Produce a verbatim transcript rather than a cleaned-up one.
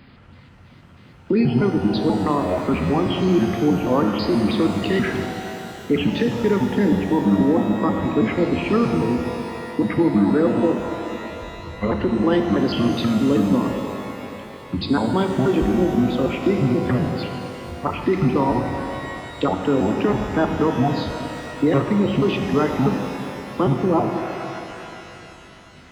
Please note that this webinar offers one student towards R H C certification. A certificate of attendance will be awarded upon completion of the survey, which will be available after the blank medicines later on. It's now my pleasure to introduce our speaking attendants. Our speakers are Doctor Electra Papadopoulos, the Acting Associate Director, Clinical Health.